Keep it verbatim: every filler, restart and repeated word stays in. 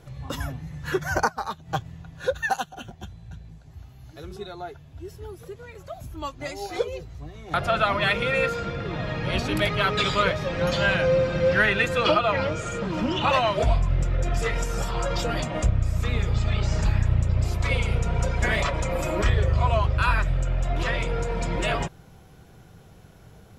Hey, let me see that light. You smoke cigarettes? Don't smoke that oh, shit. I told y'all when y'all hear this, it should make y'all feel the buzz. You know what I'm saying? You ready? Listen to it. Hold on. Hold on. Walk, test, drink, feel, spin, drink, for real. Hold on. I can't never.